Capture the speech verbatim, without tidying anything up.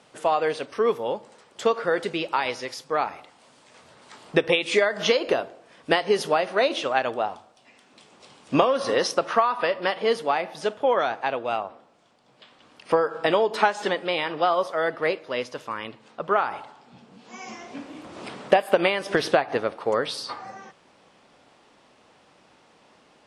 father's approval, took her to be Isaac's bride. The patriarch Jacob met his wife Rachel at a well. Moses, the prophet, met his wife Zipporah at a well. For an Old Testament man, wells are a great place to find a bride. That's the man's perspective, of course.